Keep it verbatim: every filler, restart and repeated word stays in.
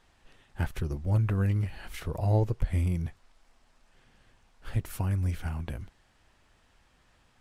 After the wondering, after all the pain, I'd finally found him.